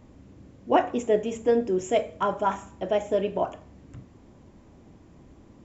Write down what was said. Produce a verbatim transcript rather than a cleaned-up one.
what is the distance to S A C Advisory Board